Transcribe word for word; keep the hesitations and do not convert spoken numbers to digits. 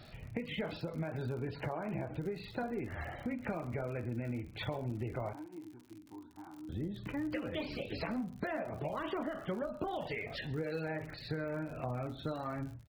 It's just that matters of this kind have to be studied. We can't go letting any Tom, Dick, or into people's houses, can we? This is unbearable. I shall have to report it. Relax, sir. I'll sign.